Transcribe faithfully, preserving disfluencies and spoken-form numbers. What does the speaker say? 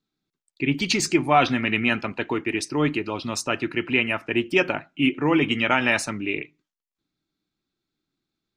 Критически важным элементом такой перестройки должно стать укрепление авторитета и роли Генеральной Ассамблеи.